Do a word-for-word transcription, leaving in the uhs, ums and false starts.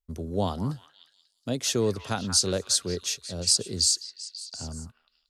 Number one, make sure the pattern select switch uh, is um,